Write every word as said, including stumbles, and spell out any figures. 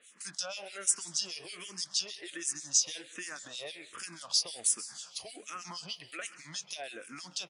Plus tard, l'incendie est revendiqué et les initiales T A B M prennent leur sens. True Armoric Black Metal, l'enquête